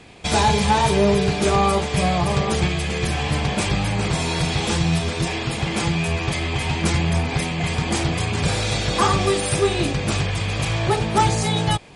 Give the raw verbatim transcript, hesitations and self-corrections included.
Bad hello your phone. Always sweet with pressing.